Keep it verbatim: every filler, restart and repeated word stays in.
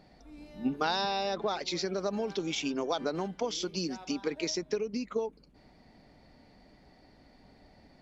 Ma qua ci sei andata molto vicino, guarda, non posso dirti perché se te lo dico